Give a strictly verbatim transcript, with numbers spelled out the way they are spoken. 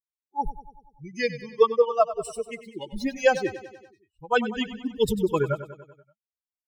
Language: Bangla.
নিজের দুর্গন্ধওয়ালা পোষ্যকে কি অফিসে নিয়ে আসে? সবাই নিজে কিন্তু পছন্দ করে না।